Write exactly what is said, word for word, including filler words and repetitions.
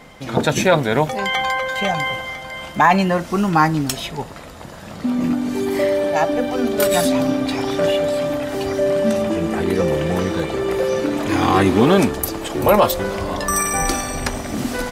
각자 취향대로? 네. 취향대로. 많이 넣을 분은 많이 넣으시고. 앞에 분은 그냥 잘 쓰셨습니다. 자기가 못 먹으니까. 야, 이거는 정말 맛있다.